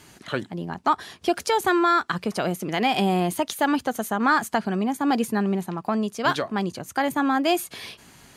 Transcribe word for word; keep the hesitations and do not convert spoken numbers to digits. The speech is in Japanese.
はい、ありがとう。局長様、あ、局長お休みだね。えー、さき様、ひとさ様、スタッフの皆様、リスナーの皆様、こんにちは。毎日お疲れ様です。